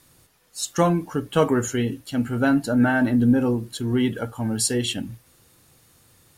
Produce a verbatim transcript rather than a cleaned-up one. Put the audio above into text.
Strong cryptography can prevent a man in the middle to read a conversation.